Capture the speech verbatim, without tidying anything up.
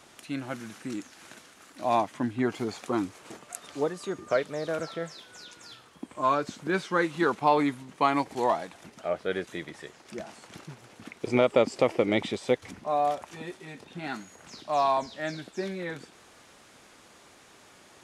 fifteen hundred feet uh, from here to the spring. What is your pipe made out of here? Uh, it's this right here, polyvinyl chloride. Oh, so it is P V C? Yes. Isn't that that stuff that makes you sick? Uh, it, it can. Um, and the thing is,